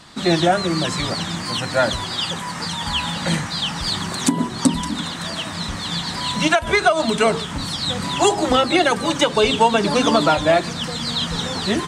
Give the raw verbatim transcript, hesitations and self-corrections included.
Tendiane maziwa tafadhali. Nitapiga huyu mtoto. Huku mwambie na kuja kwa hii boma ni kwa kama baba yake.